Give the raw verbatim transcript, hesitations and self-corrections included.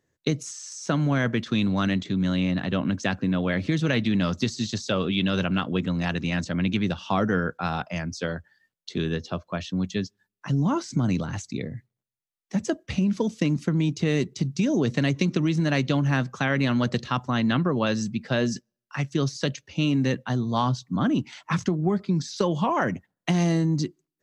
It's somewhere between one and two million. I don't exactly know where. Here's what I do know. This is just so you know that I'm not wiggling out of the answer. I'm going to give you the harder uh, answer to the tough question, which is I lost money last year. That's a painful thing for me to, to deal with. And I think the reason that I don't have clarity on what the top line number was is because I feel such pain that I lost money after working so hard. And